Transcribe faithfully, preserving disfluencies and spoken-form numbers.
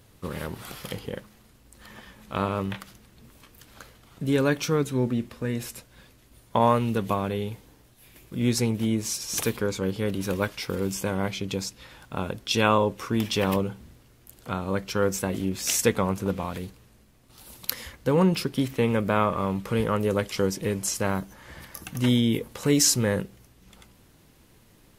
diagram right here. Um, the electrodes will be placed on the body using these stickers right here, these electrodes that are actually just uh, gel, pre-gelled uh, electrodes that you stick onto the body. The one tricky thing about um, putting on the electrodes is that the placement